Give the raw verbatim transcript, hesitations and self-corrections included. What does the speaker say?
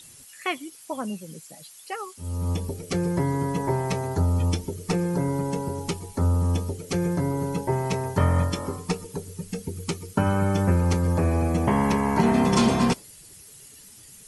très vite pour un nouveau message. Ciao!